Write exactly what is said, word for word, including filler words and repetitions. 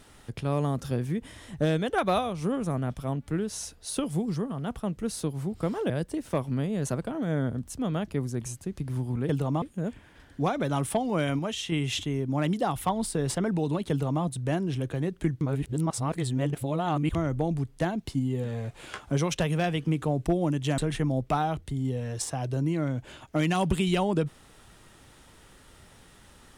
clore l'entrevue. Euh, mais d'abord, je veux en apprendre plus sur vous. Je veux en apprendre plus sur vous. Comment elle a été formée? Ça fait quand même un, un petit moment que vous existez puis que vous roulez. Quel drummer? Hein? Oui, ben dans le fond, euh, moi, j'étais mon ami d'enfance, Samuel Baudouin, qui est le drummer du band, je le connais depuis le voilà, un bon bout de temps. Puis euh, un jour, je suis arrivé avec mes compos, on a déjà seul chez mon père, puis euh, ça a donné un, un embryon de